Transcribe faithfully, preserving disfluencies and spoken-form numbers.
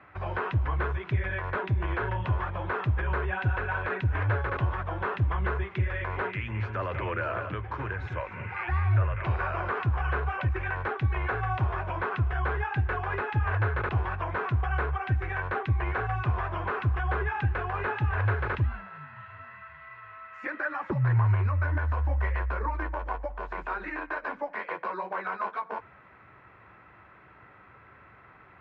Instaladora do Corazón. Instaladora. Siente el azote, mami, no te me sofoque. Esto es rudo y poco a poco, sin salir de tu enfoque. Esto lo bailan los capos.